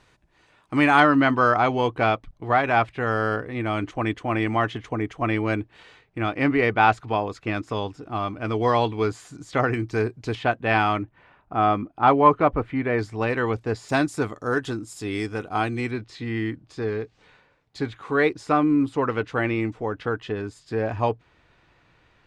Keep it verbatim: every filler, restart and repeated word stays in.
I mean, I remember I woke up right after, you know, in twenty twenty, in March of twenty twenty, when, you know, N B A basketball was canceled um, and the world was starting to, to shut down. Um, I woke up a few days later with this sense of urgency that I needed to to to create some sort of a training for churches to help